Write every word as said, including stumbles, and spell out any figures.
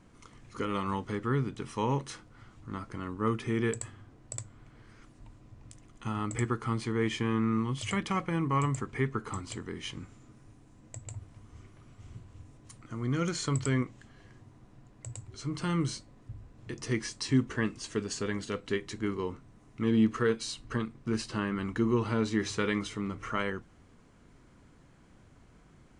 We've got it on roll paper, the default. We're not going to rotate it. Um, paper conservation. Let's try top and bottom for paper conservation. And we notice something. Sometimes it takes two prints for the settings to update to Google. Maybe you press print this time and Google has your settings from the prior